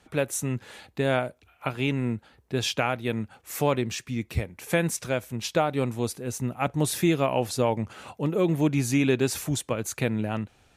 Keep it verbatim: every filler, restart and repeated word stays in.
Plätzen der Arenen, des Stadien vor dem Spiel kennt. Fans treffen, Stadionwurst essen, Atmosphäre aufsaugen und irgendwo die Seele des Fußballs kennenlernen.